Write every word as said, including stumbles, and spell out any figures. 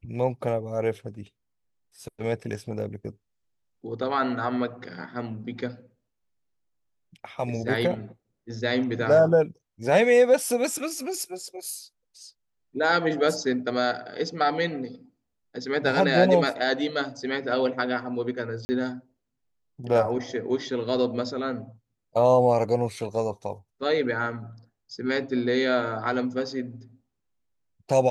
ممكن ابقى عارفها دي، سمعت الاسم ده قبل كده. وطبعا عمك حمو بيكا، حمو بيكا. الزعيم الزعيم لا بتاعها. لا، زعيم ايه؟ بس بس بس بس بس بس, بس. لا مش بس، انت ما اسمع مني. سمعت اغاني لحد هنا قديمه وص... قديمه، سمعت اول حاجه حمو بيكا نزلها بتاع لا. وش وش الغضب مثلا. اه، مهرجان وش الغضب طبعا. طيب يا عم، سمعت اللي هي عالم فاسد. طبعا